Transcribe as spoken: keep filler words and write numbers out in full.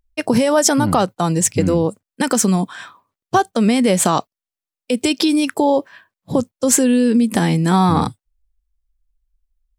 結構平和じゃなかったんですけど、うん、なんかそのパッと目でさ絵的にこうホッとするみたいな